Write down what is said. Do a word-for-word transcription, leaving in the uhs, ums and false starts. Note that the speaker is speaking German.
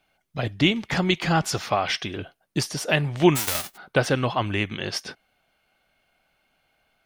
Bei dem Kamikaze-Fahrstil ist es ein Wunder, dass er noch am Leben ist.